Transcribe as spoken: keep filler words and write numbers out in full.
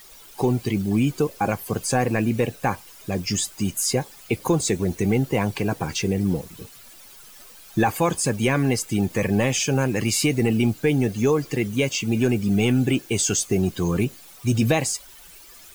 contribuito a rafforzare la libertà, la giustizia e conseguentemente anche la pace nel mondo. La forza di Amnesty International risiede nell'impegno di oltre dieci milioni di membri e sostenitori di diverse